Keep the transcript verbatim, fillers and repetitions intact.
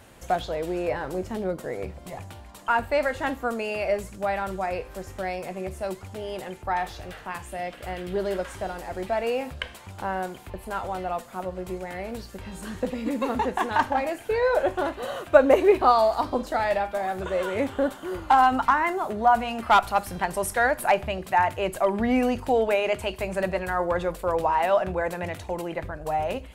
Especially, we um, we tend to agree. Yeah. Uh, favorite trend for me is white on white for spring. I think it's so clean and fresh and classic and really looks good on everybody. Um, it's not one that I'll probably be wearing just because of the baby bump. It's not quite as cute, but maybe I'll, I'll try it after I have the baby. um, I'm loving crop tops and pencil skirts. I think that it's a really cool way to take things that have been in our wardrobe for a while and wear them in a totally different way.